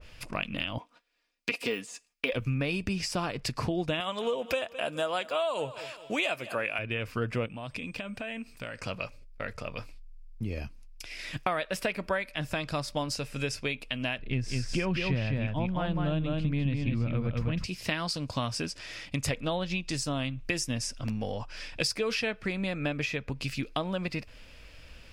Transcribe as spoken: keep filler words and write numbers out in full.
right now, because it maybe started to cool down a little bit, and they're like, oh, we have a great idea for a joint marketing campaign. Very clever. Very clever. Yeah. All right, let's take a break and thank our sponsor for this week, and that is Skillshare, Skillshare the online, online learning, learning community, community with over twenty thousand classes in technology, design, business, and more. A Skillshare premium membership will give you unlimited